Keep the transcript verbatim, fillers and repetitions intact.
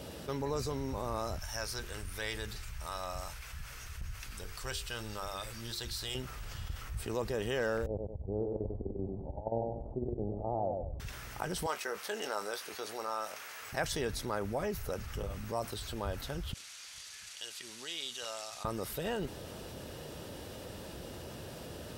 Symbolism uh, has it invaded uh, the Christian uh, music scene. If you look at here, I just want your opinion on this because when I, actually it's my wife that uh, brought this to my attention. And if you read uh, on the fan